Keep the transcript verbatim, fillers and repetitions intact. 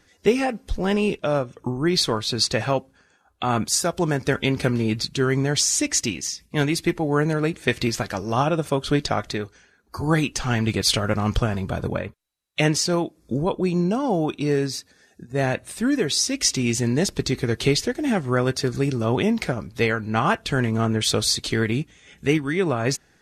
They had plenty of resources to help um, supplement their income needs during their sixties. You know, these people were in their late fifties, like a lot of the folks we talked to. Great time to get started on planning, by the way. And so what we know is that through their sixties, in this particular case, they're going to have relatively low income. They are not turning on their Social Security. They realize